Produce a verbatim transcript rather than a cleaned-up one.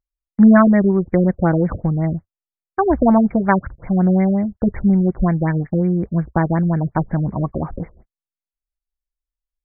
میان روز بین کارهای خونه، اما زمان که وقت کمه بتونیم یک چند دقیقه‌ای از بدن و نفسمون آگاه بشیم.